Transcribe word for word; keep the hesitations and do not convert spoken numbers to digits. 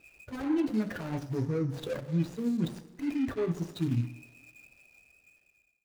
Climbing into Makai's roadster, you soon were speeding towards the studio.